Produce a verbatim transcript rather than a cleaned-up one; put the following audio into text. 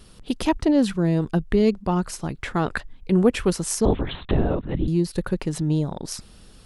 He kept in his room a big box-like trunk in which was a silver stove that he used to cook his meals.